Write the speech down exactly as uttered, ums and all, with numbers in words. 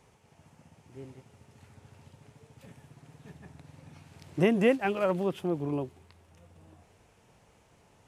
দিন দিন আঙ্গুল আর বহুত সময় ঘুরলাম